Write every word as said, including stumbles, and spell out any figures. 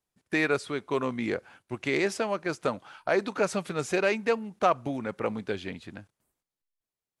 ter a sua economia? Porque essa é uma questão. A educação financeira ainda é um tabu, né, para muita gente, né?